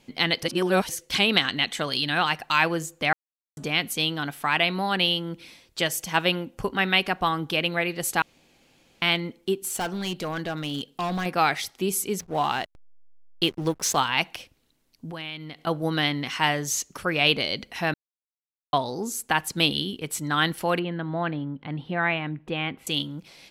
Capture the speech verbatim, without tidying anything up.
And it just came out naturally, you know, like I was there dancing on a Friday morning, just having put my makeup on, getting ready to start. And it suddenly dawned on me, oh my gosh, this is what it looks like when a woman has created her goals. That's me. It's nine forty in the morning and here I am dancing